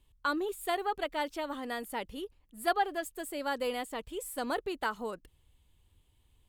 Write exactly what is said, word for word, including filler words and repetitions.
आम्ही सर्व प्रकारच्या वाहनांसाठी जबरदस्त सेवा देण्यासाठी समर्पित आहोत!